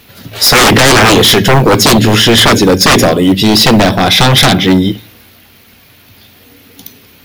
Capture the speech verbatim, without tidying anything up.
所以该楼也是中国建筑师设计的最早的一批现代化商厦之一。